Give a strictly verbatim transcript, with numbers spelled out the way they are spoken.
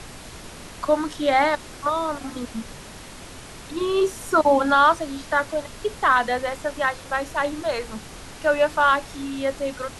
Como que é o nome? Isso! Nossa, a gente tá conectadas. Essa viagem vai sair mesmo. Que eu ia falar que ia ter grupo